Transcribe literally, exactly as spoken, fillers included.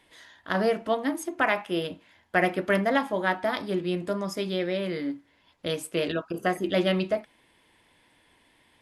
A ver, pónganse para que, para que prenda la fogata y el viento no se lleve el, este, lo que está así, la llamita